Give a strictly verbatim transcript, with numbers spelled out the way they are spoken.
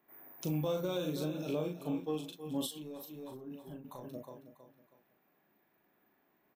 Tumbaga is an alloy composed mostly of gold and copper.